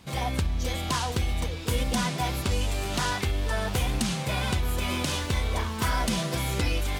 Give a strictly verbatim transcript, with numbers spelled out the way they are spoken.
That's just how we do. We got that sweet, hot loving, dancing in the dark, out in the street.